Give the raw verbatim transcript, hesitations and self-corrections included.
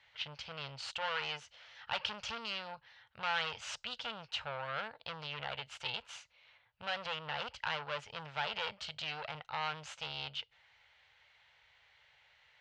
Argentinian stories. I continue my speaking tour in the United States. Monday night, I was invited to do an on-stage